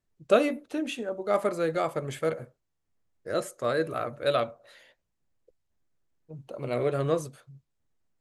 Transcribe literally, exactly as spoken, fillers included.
طيب تمشي ابو جعفر زي جعفر، مش فارقه. يا اسطى العب العب. انت من اولها نصب.